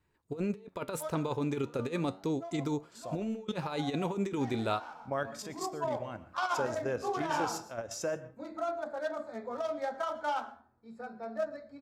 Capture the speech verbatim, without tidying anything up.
ಒಂದೇ ಪಟಸ್ತಂಭ ಹೊಂದಿರುತ್ತದೆ ಮತ್ತು ಇದು ಮುಮ್ಮೂಲೆ ಹಾಯಿಯನ್ನು ಹೊಂದಿರುವುದಿಲ್ಲ. Mark six thirty-one says this. Jesus uh, said